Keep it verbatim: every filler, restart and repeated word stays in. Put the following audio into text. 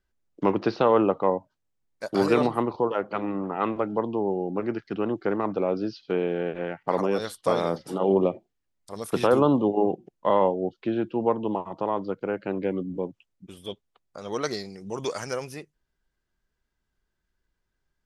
ما كنت لسه هقول لك اه. وغير ايوه. محامي خلع كان عندك برضو ماجد الكدواني وكريم عبد العزيز في حرامية حراميه في في تايلاند. سنة أولى حراميه في في كي جي اتنين. تايلاند و... اه وفي كي جي اتنين برضو مع طلعت زكريا كان جامد برضو. بالظبط. انا بقول لك يعني برضو هاني رمزي